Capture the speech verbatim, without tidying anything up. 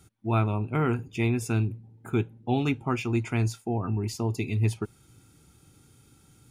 While on Earth, Jameson could only partially transform, resulting in his